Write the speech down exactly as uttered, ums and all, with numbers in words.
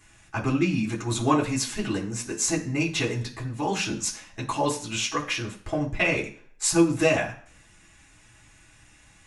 I believe it was one of his fiddlings that sent nature into convulsions and caused the destruction of Pompeii. So there.